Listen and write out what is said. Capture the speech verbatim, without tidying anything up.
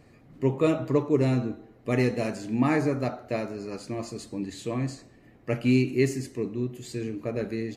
procurando variedades mais adaptadas às nossas condições, para que esses produtos sejam cada vez